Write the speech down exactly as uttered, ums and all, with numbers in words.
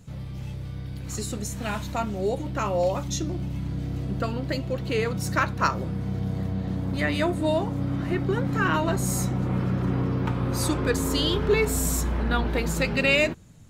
Esse substrato tá novo, tá ótimo, então não tem por que eu descartá-lo. E aí eu vou replantá-las. Super simples, não tem segredo.